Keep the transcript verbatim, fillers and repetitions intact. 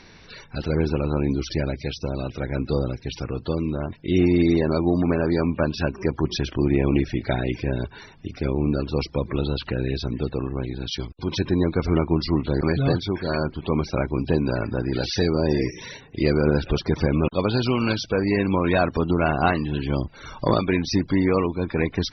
a través de la zona industrial aquesta de l'altre cantó d'aquesta rotonda, i en algun moment havíem pensat que potser es podria unificar i que, i que un dels dos pobles es quedés amb tota l'urbanització. Potser teníem que fer una consulta, i més no. penso que tothom estarà content de, de dir la seva i, i a veure després què fem. El que passa és un expedient molt llarg, pot durar anys això. Home, en principi jo el que crec és